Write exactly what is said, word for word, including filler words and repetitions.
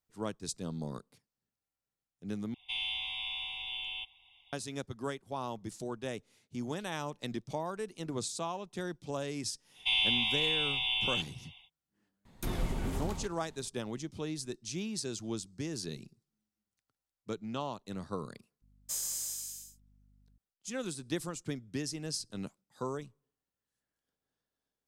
Write this down, Mark. And in the rising up a great while before day, he went out and departed into a solitary place and there prayed. I want you to write this down, would you please? That Jesus was busy, but not in a hurry. Do you know there's a difference between busyness and hurry?